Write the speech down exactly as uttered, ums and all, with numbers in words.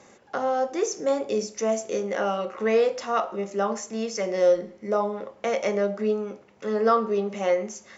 uh this man is dressed in a grey top with long sleeves and a long and and a green and a long green pants